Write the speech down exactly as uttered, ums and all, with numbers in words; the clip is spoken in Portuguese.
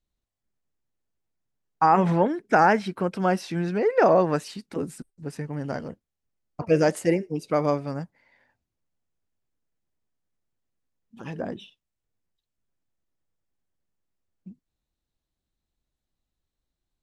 À vontade, quanto mais filmes, melhor. Eu vou assistir todos, se você recomendar agora. Apesar de serem muitos, provável, né? Verdade.